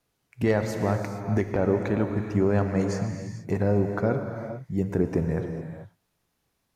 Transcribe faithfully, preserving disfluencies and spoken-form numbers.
Gernsback declaró que el objetivo de Amazing era educar y entretener.